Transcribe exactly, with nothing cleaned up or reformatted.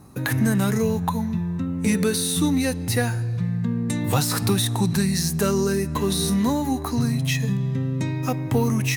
Як ненароком і без сум'яття вас хтось кудись далеко знову кличе, а поруч